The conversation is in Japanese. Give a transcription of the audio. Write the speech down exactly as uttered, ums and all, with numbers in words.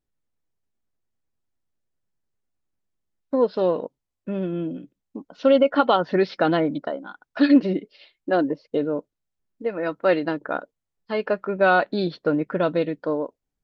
そうそう。うんうん。それでカバーするしかないみたいな感じなんですけど。でもやっぱりなんか、体格がいい人に比べると、